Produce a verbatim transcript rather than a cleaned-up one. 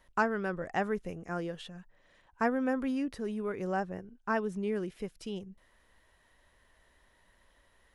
I remember everything, Alyosha. I remember you till you were eleven. I was nearly fifteen.